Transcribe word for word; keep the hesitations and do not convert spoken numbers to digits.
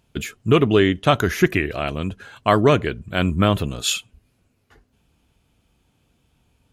notably Takashiki Island, are rugged and mountainous.